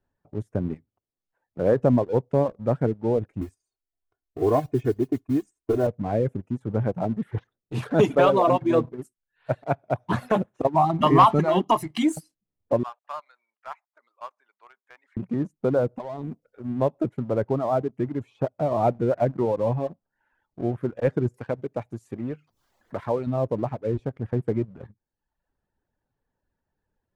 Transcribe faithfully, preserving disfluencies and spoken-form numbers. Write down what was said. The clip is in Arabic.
واستنيت لغاية أمّا القطة دخلت جوّه الكيس، ورُحت شدّيت الكيس طلعت معايا في الكيس ودخلت عندي في يا اشتغلت نهار عندي في أبيض! البيت. طبعًا هي طلّعت طلعت القطة في الكيس؟ طلّعتها من تحت من الأرض للدور التاني في الكيس، طلعت طبعًا نطّت في البلكونة وقعدت تجري في الشقة وقعدت أجري وراها، وفي الآخر استخبِّت تحت السرير، باحاول إن أنا أطلّعها بأي شكل خايفة جدًا.